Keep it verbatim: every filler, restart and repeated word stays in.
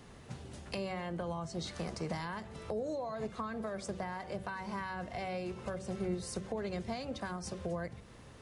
And the law says you can't do that. Or the converse of that, if I have a person who's supporting and paying child support